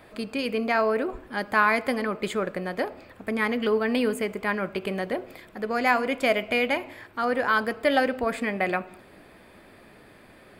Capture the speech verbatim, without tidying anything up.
Kit ഇതിൻ്റെ ആ ഒരു താഴത്ത് ഇങ്ങനെ ഒട്ടിച്ചു കൊടുക്കുന്നത്. അപ്പം ഞാൻ ഗ്ലൂ ഗണ്ണ് യൂസ് ചെയ്തിട്ടാണ് ഒട്ടിക്കുന്നത്. അതുപോലെ ആ ഒരു ചിരട്ടയുടെ ആ ഒരു അകത്തുള്ള ഒരു പോർഷൻ ഉണ്ടല്ലോ,